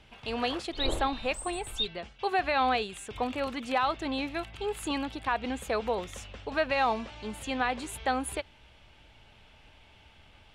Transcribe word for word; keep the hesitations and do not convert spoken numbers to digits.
em uma instituição reconhecida. O V V O é isso, conteúdo de alto nível, ensino que cabe no seu bolso. O V V O, ensino à distância